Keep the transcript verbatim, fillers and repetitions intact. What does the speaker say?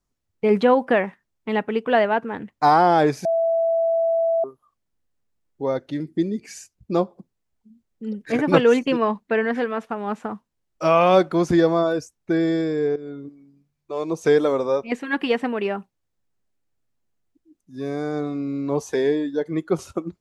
del Joker en la película de Batman. Ah, es Joaquín Phoenix. No, Mm, Ese fue no el sé. último, pero no es el más famoso. Ah, ¿cómo se llama este? No, no sé, la verdad. Es uno que ya se murió. Ya no sé, Jack Nicholson.